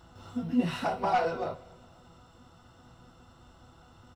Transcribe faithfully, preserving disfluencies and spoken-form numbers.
มันยากมากเลยแบบ